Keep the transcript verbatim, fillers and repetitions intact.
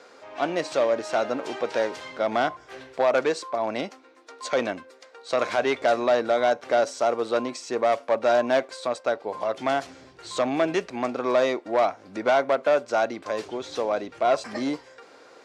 अन्य सवारी साधन उपत्यकामा प्रवेश पाउने छैनन्। सरकारी कार्यालय लगायतका सार्वजनिक सेवा प्रदायक संस्थाको हकमा सम्बन्धित मन्त्रालय वा विभागबाट जारी भएको सवारी पास लिई